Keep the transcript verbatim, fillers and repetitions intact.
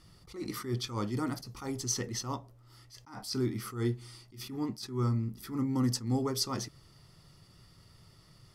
completely free of charge. You don't have to pay to set this up. It's absolutely free. If you want to, um, if you want to monitor more websites,